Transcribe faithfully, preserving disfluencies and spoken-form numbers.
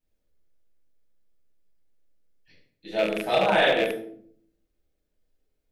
Já ouvi falar, é